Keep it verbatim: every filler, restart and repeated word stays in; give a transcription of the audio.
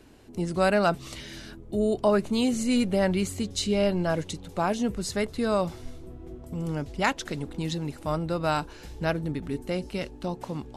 izgorela. U ovoj knjizi Dejan Ristić je naročitu pažnju posvetio pljačkanju književnih fondova Narodne biblioteke tokom